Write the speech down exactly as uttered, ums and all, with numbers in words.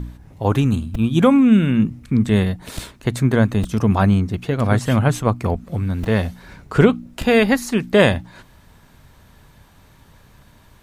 어린이 이런 이제 계층들한테 주로 많이 이제 피해가 발생을 할 수밖에 없, 없는데 그렇게 했을 때